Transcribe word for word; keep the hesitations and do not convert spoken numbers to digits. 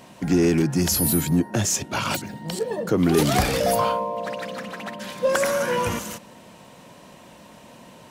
et le dé sont devenus inséparables, comme les lèvres.